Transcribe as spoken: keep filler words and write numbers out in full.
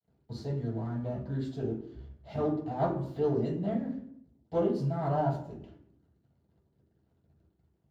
send your linebackers to help out and fill in there, but it's not often.